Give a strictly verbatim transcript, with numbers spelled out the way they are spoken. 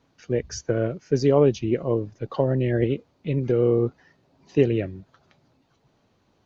reflects the physiology of the coronary endothelium.